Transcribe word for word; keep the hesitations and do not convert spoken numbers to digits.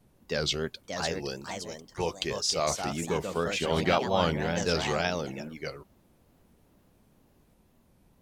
Desert, Desert Island. Island. Book Island. it, Book Sophie. Sophie. You go, you go first. first. You only got, got one, right? Desert, Desert Island. Island. You got to